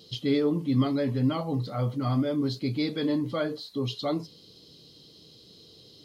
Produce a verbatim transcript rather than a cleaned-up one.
Entstehung, die mangelnde Nahrungsaufnahme muss gegebenenfalls durch Zwangs